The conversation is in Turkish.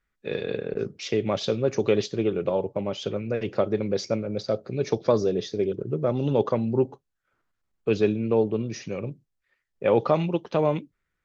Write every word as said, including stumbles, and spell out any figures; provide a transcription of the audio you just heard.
Ee, şey maçlarında çok eleştiri geliyordu. Avrupa maçlarında Icardi'nin beslenmemesi hakkında çok fazla eleştiri geliyordu. Ben bunun Okan Buruk özelinde olduğunu düşünüyorum. E, Okan Buruk tamam